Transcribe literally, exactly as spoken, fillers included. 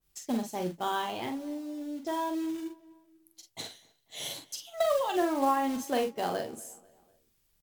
just going to say bye. And um, do you know what an Orion slave girl is?